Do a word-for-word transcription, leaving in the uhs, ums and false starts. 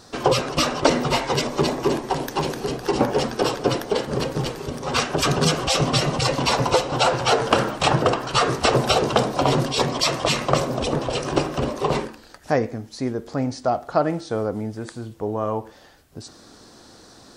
Hi, you can see the plane stop cutting, so that means this is below this.